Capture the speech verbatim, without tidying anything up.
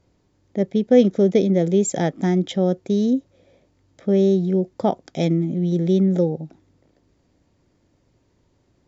the people included in the list are Tan Choh Tee Phey Yew Kok and Willin Low